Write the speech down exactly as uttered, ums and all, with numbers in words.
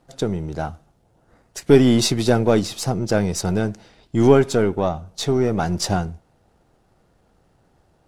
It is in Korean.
점입니다. 특별히 이십이 장과 이십삼 장에서는 유월절과 최후의 만찬,